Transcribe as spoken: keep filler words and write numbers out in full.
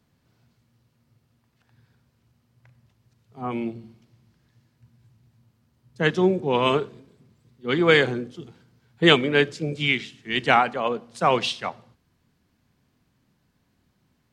嗯，在中国有一位很很有名的经济学家叫赵晓。